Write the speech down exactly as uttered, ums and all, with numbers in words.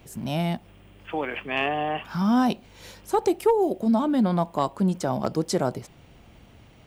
ですね。そうですね。はい。さて今日この雨の中、くにちゃんはどちらですか？